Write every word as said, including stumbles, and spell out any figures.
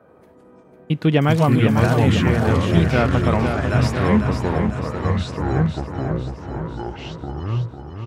Itt tudja megvan, mi a megoldás. Hitelt akarom fejleszteni.